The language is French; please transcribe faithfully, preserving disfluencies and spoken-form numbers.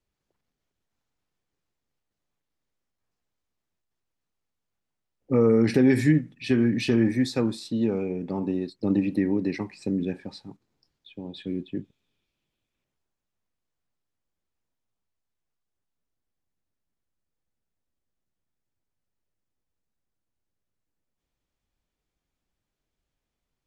Euh, je l'avais vu, j'avais j'avais vu ça aussi euh, dans des, dans des vidéos, des gens qui s'amusaient à faire ça sur, sur YouTube.